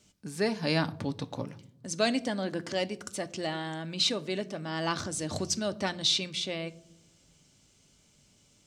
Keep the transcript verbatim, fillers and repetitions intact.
זה היה הפרוטוקול. אז בואי ניתן רגע קרדיט קצת למי שהוביל את המהלך הזה, חוץ מאותן נשים ש...